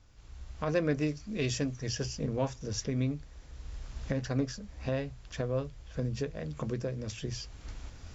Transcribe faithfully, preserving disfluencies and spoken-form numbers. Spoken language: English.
Other mediation cases involve the slimming, electronics, hair, travel, furniture and computer industries.